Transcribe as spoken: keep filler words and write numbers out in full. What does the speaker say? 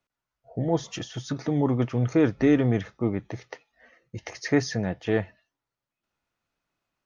Хүмүүс ч сүсэглэн мөргөж үнэхээр дээрэм ирэхгүй гэдэгт итгэцгээсэн ажээ.